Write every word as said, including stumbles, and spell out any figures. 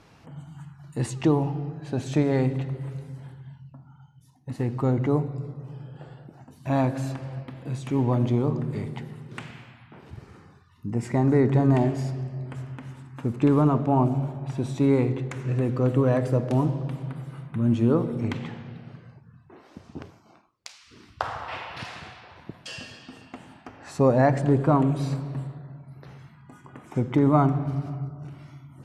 S two sixty-eight is equal to X is to one hundred eight. This can be written as fifty-one upon sixty-eight is equal to X upon one hundred eight. So X becomes fifty-one